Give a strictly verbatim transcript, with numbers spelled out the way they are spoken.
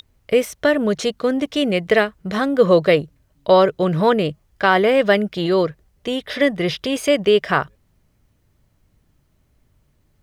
इस पर मुचिकुंद की निद्रा भंग हो गई, और उन्होंने, कालयवन की ओर, तीक्ष्ण दृष्टि से देखा।